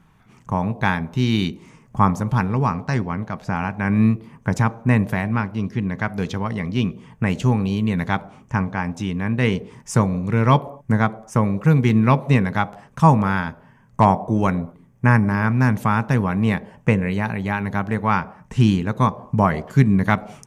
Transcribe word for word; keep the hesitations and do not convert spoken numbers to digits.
ของการที่ความสัมพันธ์ระหว่างไต้หวันกับสหรัฐนั้นกระชับแน่นแฟ้นมากยิ่งขึ้นนะครับโดยเฉพาะอย่างยิ่งในช่วงนี้เนี่ยนะครับทางการจีนนั้นได้ส่งเรือรบนะครับส่งเครื่องบินรบเนี่ยนะครับเข้ามาก่อกวนน่านน้ำน่านฟ้าไต้หวันเนี่ยเป็นระยะระยะนะครับเรียกว่าถี่แล้วก็บ่อยขึ้นนะครับ